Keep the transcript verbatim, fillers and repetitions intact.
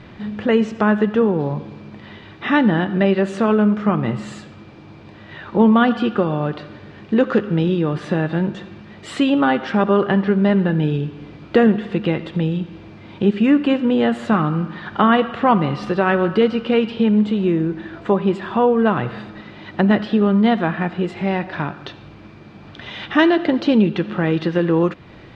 placed by the door, Hannah made a solemn promise. Almighty God, look at me, your servant. See my trouble and remember me. Don't forget me. If you give me a son, I promise that I will dedicate him to you for his whole life, and that he will never have his hair cut. Hannah continued to pray to the Lord